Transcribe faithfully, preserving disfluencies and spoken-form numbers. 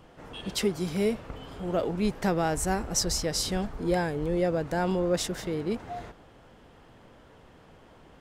icyo gihe uritabaza association yanyu y'abadamu b'abashoferi